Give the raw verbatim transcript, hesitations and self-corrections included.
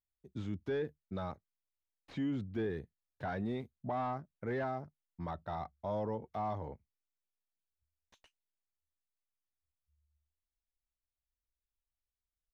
zute na Tuesday ka anyị kparịa maka ọrụ ahụ.